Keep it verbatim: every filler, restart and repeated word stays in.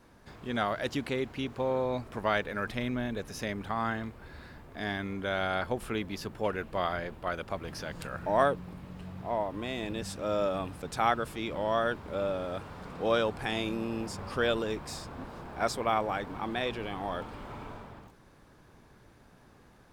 you know, educate people, provide entertainment at the same time, and uh, hopefully be supported by, by the public sector. Art, oh man, it's uh, photography, art, uh, oil paintings, acrylics. That's what I like. I majored in art.